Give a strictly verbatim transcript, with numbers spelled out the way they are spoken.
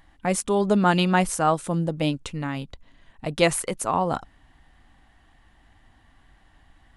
I stole the money myself from the bank tonight. I guess it's all up.